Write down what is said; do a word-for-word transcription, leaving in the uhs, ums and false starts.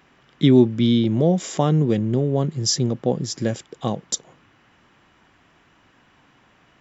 IT will be more fun when no one in Singapore is left out